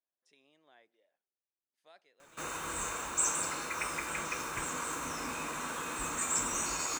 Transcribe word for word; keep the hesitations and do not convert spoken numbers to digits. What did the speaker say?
fourteen, like, yeah. Fuck it, let me...